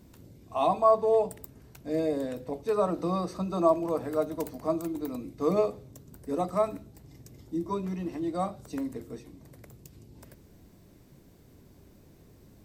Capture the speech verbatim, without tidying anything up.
아마도 에, 독재자를 더 선전함으로 해가지고 북한 주민들은 더 열악한 인권유린 행위가 진행될 것입니다.